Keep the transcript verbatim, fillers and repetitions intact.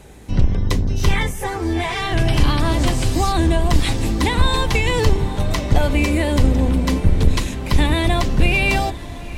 Yes, I'll marry. I just wanna love you, love you.